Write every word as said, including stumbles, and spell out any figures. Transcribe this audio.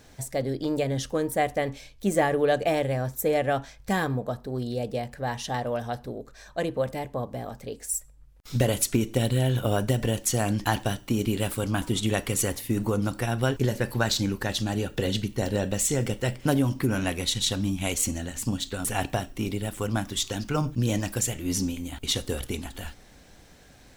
A ingyenes koncerten kizárólag erre a célra támogatói jegyek vásárolhatók. A riporter Pap Beatrix. Berec Péterrel, a Debrecen Árpád téri református gyülekezet főgondnokával, illetve Kovácsnyi Lukács Mária presbiterrel beszélgetek. Nagyon különleges esemény helyszíne lesz most az Árpád téri református templom. Mi ennek az előzménye és a története?